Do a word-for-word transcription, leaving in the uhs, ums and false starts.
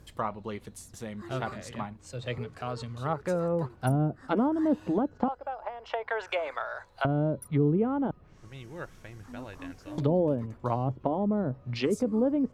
probably, if it's the same as okay, happens to yeah. mine. So taking up Kazu Morocco. Uh, Anonymous, let's talk about Handshakers Gamer. Uh, Juliana. I mean, you were a famous ballet dancer. Dolan. Ross Palmer. Jacob Livingston.